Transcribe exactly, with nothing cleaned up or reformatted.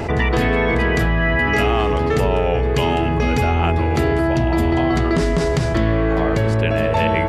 Down a cloak on the dino farm, harvesting eggs